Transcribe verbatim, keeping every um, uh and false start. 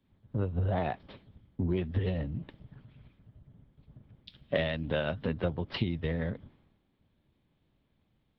that within. And uh, the double T there